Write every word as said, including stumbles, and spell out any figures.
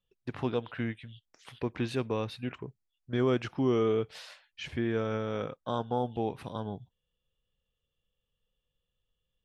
Des programmes que- qui me font pas plaisir, bah c'est nul quoi. Mais ouais, du coup, euh, je fais euh, un membre, enfin un membre.